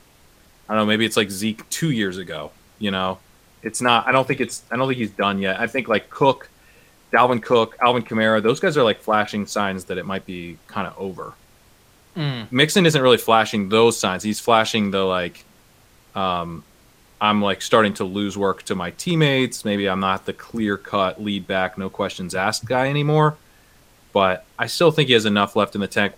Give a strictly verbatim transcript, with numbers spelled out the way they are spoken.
I don't know, maybe it's like Zeke two years ago. You know, it's not. I don't think it's. I don't think he's done yet. I think like Cook, Dalvin Cook, Alvin Kamara, those guys are like flashing signs that it might be kind of over. Mm. Mixon isn't really flashing those signs. He's flashing the like, um, I'm like starting to lose work to my teammates. Maybe I'm not the clear cut lead back, no questions asked guy anymore. But I still think he has enough left in the tank